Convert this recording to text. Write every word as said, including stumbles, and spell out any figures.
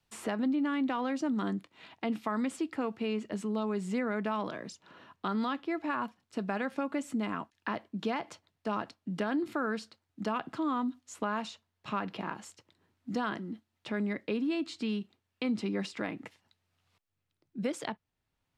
seventy-nine dollars a month, and pharmacy copays as low as zero dollars. Unlock your path to better focus now at get.donefirst.com slash podcast. Done. Turn your A D H D into your strength. This episode